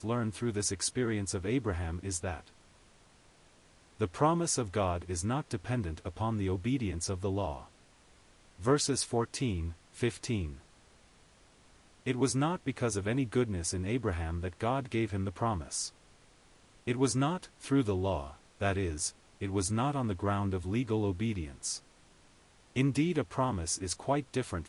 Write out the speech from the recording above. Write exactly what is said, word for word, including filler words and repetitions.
learn through this experience of Abraham is that the promise of God is not dependent upon the obedience of the law. Verses fourteen, fifteen. It was not because of any goodness in Abraham that God gave him the promise. It was not through the law, that is, it was not on the ground of legal obedience. Indeed, a promise is quite different